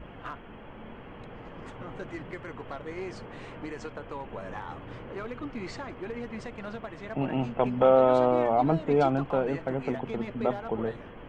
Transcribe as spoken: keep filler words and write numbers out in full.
Ah, no te tienes que preocupar de eso. Mira, eso está todo cuadrado. Yo hablé con Tibisay, yo le dije a Tibisay que no se pareciera por aquí. طب عملت ايه يعني انت ايه الحاجات اللي كنت بتحبها في الكلية؟